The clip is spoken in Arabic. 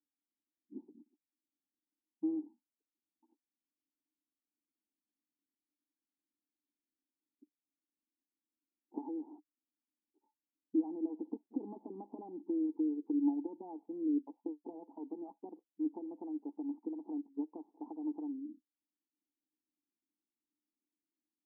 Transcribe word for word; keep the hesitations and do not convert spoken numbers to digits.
صحيح. يعني لو تفتكر مثل مثلًا في في في الموضوع ده عشان يبقى الصورة واضحة قدامي أكتر، مثال مثلًا ك كمشكلة مثلًا تتذكر في حاجة مثلًا